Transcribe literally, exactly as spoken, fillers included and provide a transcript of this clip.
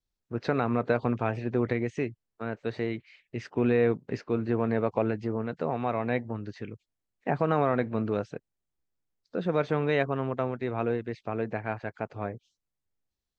বুঝছো না, আমরা তো এখন ভার্সিটিতে উঠে গেছি। মানে তো সেই স্কুলে, স্কুল জীবনে বা কলেজ জীবনে তো আমার অনেক বন্ধু ছিল, এখন আমার অনেক বন্ধু আছে। তো সবার সঙ্গেই এখনো মোটামুটি ভালোই, বেশ ভালোই দেখা সাক্ষাৎ হয়।